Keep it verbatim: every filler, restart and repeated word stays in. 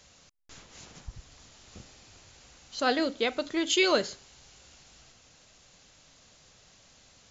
салют я подключилась